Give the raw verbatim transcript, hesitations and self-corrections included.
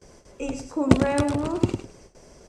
It's called Railroad.